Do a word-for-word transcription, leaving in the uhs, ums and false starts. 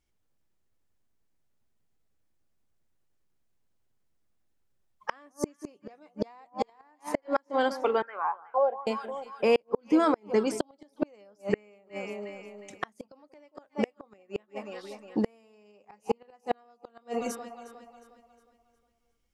Ah, sí, sí, ya, me, ya, ya sé más o menos por dónde va. Porque eh, últimamente he visto muchos videos de, de, de- así como que de, co- de comedia, de, así relacionado con la medicina.